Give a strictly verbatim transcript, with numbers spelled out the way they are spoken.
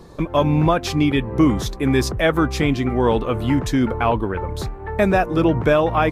A much-needed boost in this ever-changing world of YouTube algorithms. And that little bell icon